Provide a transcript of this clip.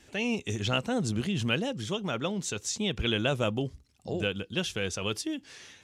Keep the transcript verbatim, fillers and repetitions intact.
J'entends du bruit, je me lève, je vois que ma blonde se tient après le lavabo. Oh. De, là, je fais, ça va-tu?